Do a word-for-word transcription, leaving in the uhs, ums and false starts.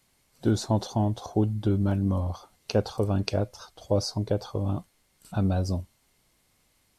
deux cent trente route de Mallemort, quatre-vingt-quatre, trois cent quatre-vingts à Mazan